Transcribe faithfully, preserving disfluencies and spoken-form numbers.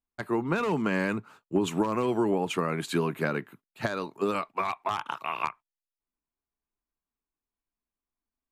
Sacramento man was run over while trying to steal a cattle. cattle